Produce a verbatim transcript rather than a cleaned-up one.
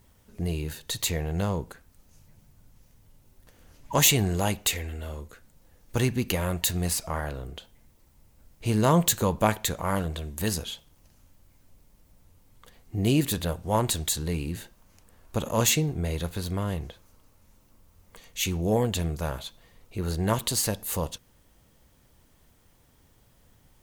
Niamh to Tiernan Og. Oisin liked Tiernan Og, but he began to miss Ireland. He longed to go back to Ireland and visit. Niamh did not want him to leave, but Oisin made up his mind. She warned him that he was not to set foot